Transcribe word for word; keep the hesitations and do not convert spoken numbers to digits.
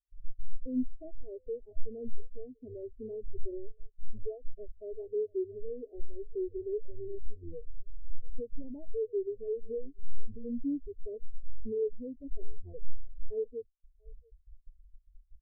ইনষ্টাকাৰ্টে আপোনাক জোখৰ সময়সীমাৰ ভিতৰত ড্ৰেছ এফৰ বাবে ডেলিভাৰী অৰ্ডাৰ কৰিবলৈ অনুমতি দিয়ে। কেতিয়াবা এই ডেলিভাৰীবোৰ দিনটোৰ পিছত নিৰ্ধাৰিত কৰা হয় আৰু